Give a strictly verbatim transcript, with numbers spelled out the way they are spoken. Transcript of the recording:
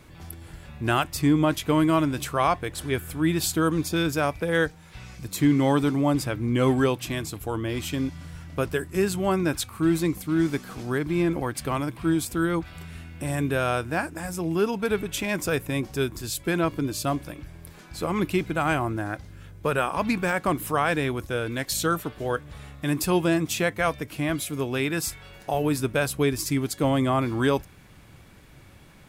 Not too much going on in the tropics. We have three disturbances out there. The two northern ones have no real chance of formation, but there is one that's cruising through the Caribbean, or it's gone to cruise through, and uh, that has a little bit of a chance, I think, to, to spin up into something. So I'm going to keep an eye on that. But uh, I'll be back on Friday with the next surf report, and until then, check out the cams for the latest. Always the best way to see what's going on in real time.